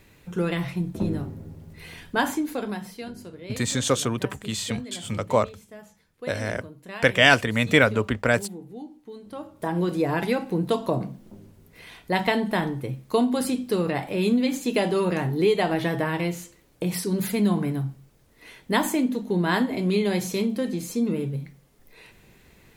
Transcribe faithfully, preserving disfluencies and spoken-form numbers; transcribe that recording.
In senso assoluto è pochissimo, ci sono d'accordo. Eh, perché altrimenti raddoppi il prezzo. w w w punto tango diario punto com. La cantante, compositora e investigadora Leda Valladares es un fenómeno. Nace en Tucumán en mil novecientos diecinueve.